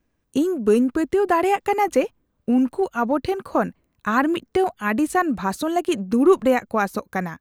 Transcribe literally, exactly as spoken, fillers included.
ᱤᱧ ᱵᱟᱹᱧ ᱯᱟᱹᱛᱭᱟᱹᱣ ᱫᱟᱲᱮᱭᱟᱜ ᱠᱟᱱᱟ ᱡᱮ ᱩᱱᱠᱩ ᱟᱵᱚ ᱴᱷᱮᱱ ᱠᱷᱚᱱ ᱟᱨ ᱢᱤᱫᱴᱟᱝ ᱟᱹᱲᱤᱥᱟᱱ ᱵᱷᱟᱥᱚᱱ ᱞᱟᱹᱜᱤᱫ ᱫᱩᱲᱩᱵ ᱨᱮᱭᱟᱜ ᱠᱚ ᱟᱥᱚᱜ ᱠᱟᱱᱟ ᱾